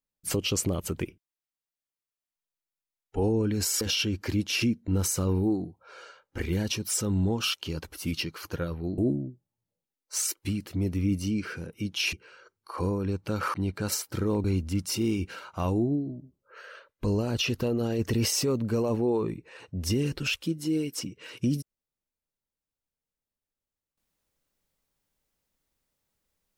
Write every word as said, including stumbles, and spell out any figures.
пятьсот шестнадцатый. Поле сэшей кричит на сову, прячутся мошки от птичек в траву. Спит медведиха и ч... колет охника строгой детей, ау! Плачет она и трясет головой, детушки, дети, и